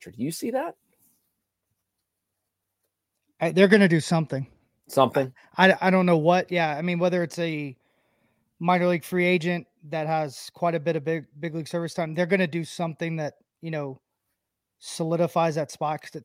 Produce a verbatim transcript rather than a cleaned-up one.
Do you see that? I, they're going to do something. Something. I, I don't know what. Yeah. I mean, whether it's a minor league free agent that has quite a bit of big, big league service time, they're going to do something that, you know, solidifies that spot. Cause